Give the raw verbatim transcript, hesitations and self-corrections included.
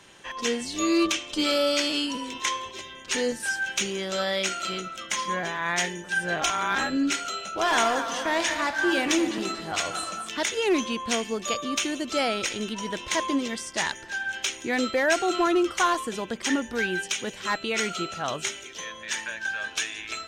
Every day just feel like it drags on. Well, try Happy Energy Pills. Happy Energy Pills will get you through the day and give you the pep in your step. Your unbearable morning classes will become a breeze with Happy Energy Pills.